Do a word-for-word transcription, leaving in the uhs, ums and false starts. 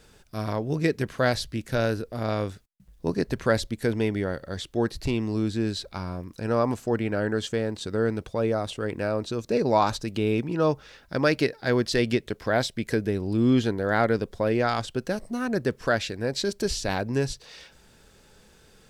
Uh, we'll get depressed because of we'll get depressed because maybe our, our sports team loses. Um, I know I'm a 49ers fan, so they're in the playoffs right now. And so if they lost a game, you know, I might get, I would say get depressed because they lose and they're out of the playoffs. But that's not a depression. That's just a sadness.